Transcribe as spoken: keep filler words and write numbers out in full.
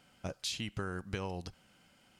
a cheaper build